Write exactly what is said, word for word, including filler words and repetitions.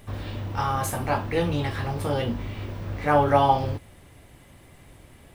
สำหรับเรื่องนี้นะคะน้องเฟิร์นเราลอง